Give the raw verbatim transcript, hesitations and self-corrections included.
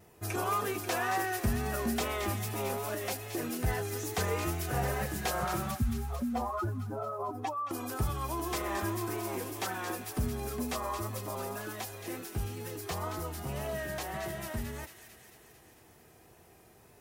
Call me back, don't ask me away, and that's a straight fact now. I wanna know, I wanna know, can I be your friend through all the lonely nights and even all the weekends?